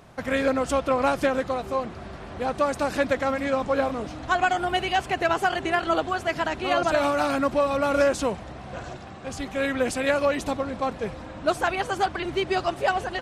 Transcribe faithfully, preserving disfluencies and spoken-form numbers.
Ha creído en nosotros, gracias de corazón. Y a toda esta gente que ha venido a apoyarnos. Álvaro, no me digas que te vas a retirar, no lo puedes dejar aquí, no Álvaro. No sé ahora, no puedo hablar de eso. Es increíble, sería egoísta por mi parte. Lo sabías desde el principio, confiabas en el...